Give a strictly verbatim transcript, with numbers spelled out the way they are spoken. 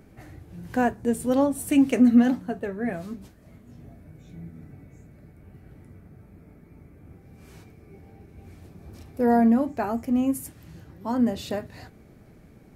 got this little sink in the middle of the room. There are no balconies on this ship,